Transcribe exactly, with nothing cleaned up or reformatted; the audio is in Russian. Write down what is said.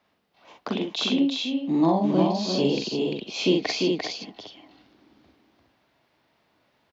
включи новые серии фиксики.